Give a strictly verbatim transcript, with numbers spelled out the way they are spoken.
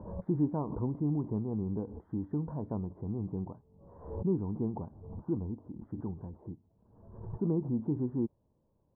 事实上，腾讯目前面临的是生态上的全面监管，内容监管，自媒体是重灾区。自媒体确实是